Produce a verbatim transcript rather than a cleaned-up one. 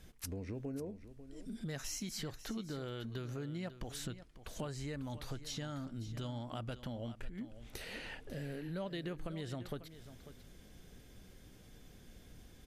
Bonjour Bruno. Merci surtout de, de venir pour ce troisième entretien dans À bâton rompu. Euh, lors des deux premiers entretiens,